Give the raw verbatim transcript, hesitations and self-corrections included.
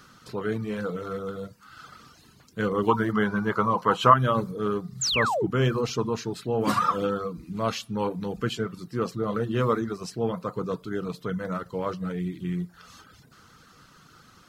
Slovenije. Evo, godine imaju neka nova pojačanja. Stas Kube je došao, došao u Slovan. Naš novopečeni reprezentativac Leon Ljevar igra za Slovan, tako da tu vjerujem da su to imena jako važna i, i